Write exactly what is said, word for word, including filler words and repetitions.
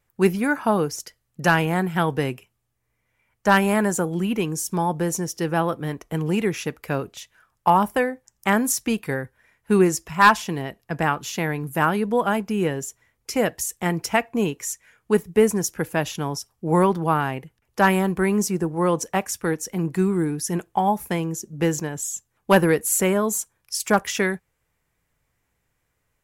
with your host, Diane Helbig. Diane is a leading small business development and leadership coach, author, and speaker who is passionate about sharing valuable ideas, tips, and techniques with business professionals worldwide. Diane brings you the world's experts and gurus in all things business, whether it's sales, structure,